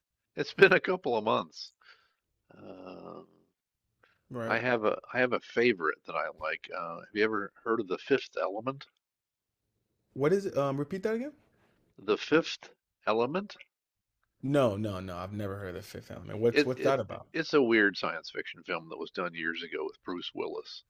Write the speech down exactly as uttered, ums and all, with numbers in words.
It's been a couple of months. Uh, right. I have a I have a favorite that I like. Uh, have you ever heard of The Fifth Element? What is it? Um, repeat that again. The Fifth Element? No, no, no. I've never heard of The Fifth Element. What's it, what's it, that about? It's a weird science fiction film that was done years ago with Bruce Willis.